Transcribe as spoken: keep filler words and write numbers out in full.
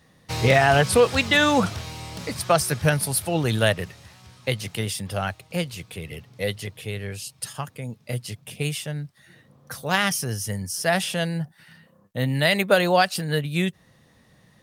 Yeah, that's what we do. It's Busted Pencils, fully leaded. Education talk, educated educators talking education, classes in session. And anybody watching the YouTube